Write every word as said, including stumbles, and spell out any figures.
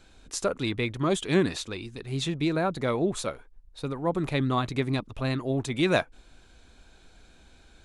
Stuteley begged most earnestly that he should be allowed to go also, so that Robin came nigh to giving up the plan altogether.